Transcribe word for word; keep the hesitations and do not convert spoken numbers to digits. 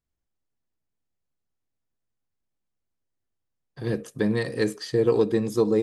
Evet, beni Eskişehir'e o deniz olayı